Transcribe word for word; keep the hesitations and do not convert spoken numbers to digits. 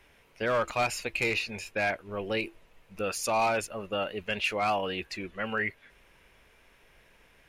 There are classifications that relate the size of the eventuality to memory